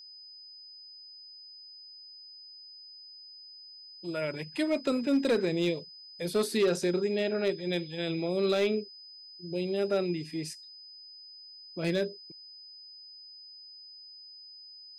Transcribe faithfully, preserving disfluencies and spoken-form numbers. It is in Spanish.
La verdad es que es bastante entretenido. Eso sí, hacer dinero en el, en el, en el modo online, vaina tan difícil. Imagínate,